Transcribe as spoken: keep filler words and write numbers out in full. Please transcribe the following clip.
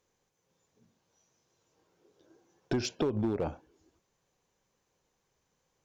ты что дура